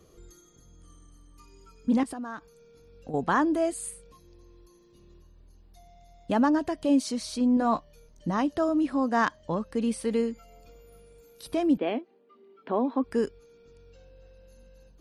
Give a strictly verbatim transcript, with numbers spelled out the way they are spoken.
皆様、お晩です。山形県出身の内藤美穂がお送りする来てみて東北。